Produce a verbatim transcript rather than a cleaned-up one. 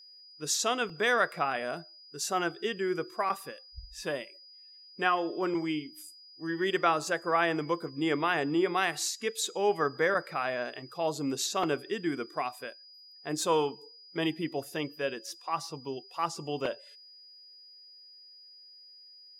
the son of Berechiah, the son of Iddo the prophet, saying. Now, when we, we read about Zechariah in the book of Nehemiah, Nehemiah skips over Berechiah and calls him the son of Iddo the prophet. And so many people think that it's possible, possible that